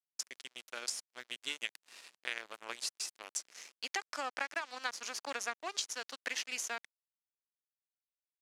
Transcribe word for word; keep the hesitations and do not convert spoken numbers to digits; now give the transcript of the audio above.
с какими-то суммами денег э, в аналогичной ситуации. Итак, э, программа у нас уже скоро закончится. Тут пришли сообщения.